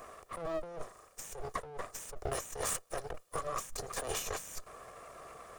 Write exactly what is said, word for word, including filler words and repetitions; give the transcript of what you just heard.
humble, simple, submissive, and unostentatious.